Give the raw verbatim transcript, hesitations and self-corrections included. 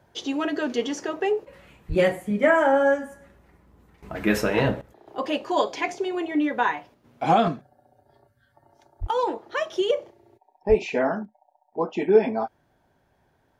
Do you want to go digiscoping? Yes, he does. I guess I am. Okay, cool. Text me when you're nearby. Um. Oh, hi, Keith. Hey, Sharon. What you doing?